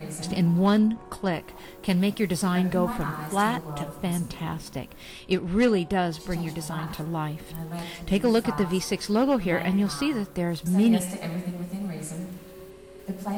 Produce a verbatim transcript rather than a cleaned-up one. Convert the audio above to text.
In one click can make your design go from flat to fantastic. It really does bring your design to life. Take a look at the V six logo here and you'll see that there's many